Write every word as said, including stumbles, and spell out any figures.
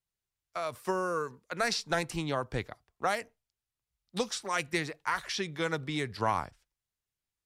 uh, for a nice nineteen-yard pickup, right? Looks like there's actually going to be a drive.